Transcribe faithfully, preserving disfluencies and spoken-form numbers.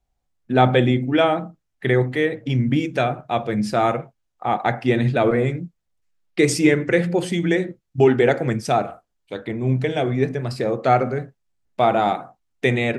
La película creo que invita a pensar a, a quienes la ven que siempre es posible volver a comenzar. O sea, que nunca en la vida es demasiado tarde para tener